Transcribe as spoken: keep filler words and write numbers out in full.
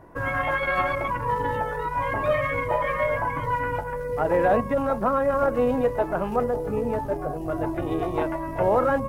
अरे रंजन भाया रीय तक मलकीय तक मलकीय ओ रंजन